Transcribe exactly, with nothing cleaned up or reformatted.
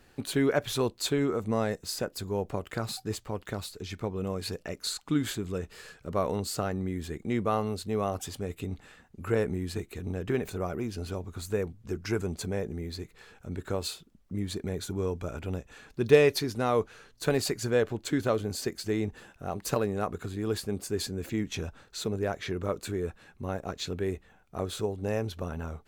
To episode two of my Set to Go podcast. This podcast, as you probably know, is exclusively about unsigned music, new bands, new artists making great music and uh, doing it for the right reasons, as well, because they're, they're driven to make the music and because music makes the world better, doesn't it? The date is now twenty-sixth of April two thousand sixteen. Uh, I'm telling you that because if you're listening to this in the future, some of the acts you're about to hear might actually be household names by now.